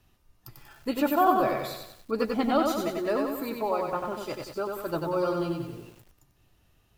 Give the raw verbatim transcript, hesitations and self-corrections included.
The Trafalgars were the penultimate low freeboard battleships built for the Royal Navy.